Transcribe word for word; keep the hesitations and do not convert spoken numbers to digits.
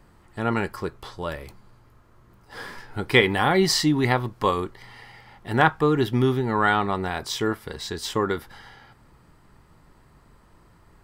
and I'm going to click play. Okay, now you see we have a boat, and that boat is moving around on that surface. It's sort of